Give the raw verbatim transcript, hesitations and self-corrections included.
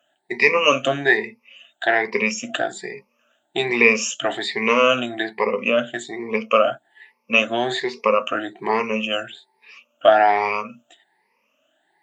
Y tiene un montón de características de inglés profesional, inglés para viajes, inglés para negocios, para project managers, para